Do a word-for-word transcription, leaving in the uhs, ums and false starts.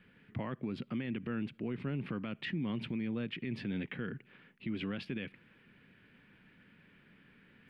Park was Amanda Burns' boyfriend for about two months when the alleged incident occurred. He was arrested after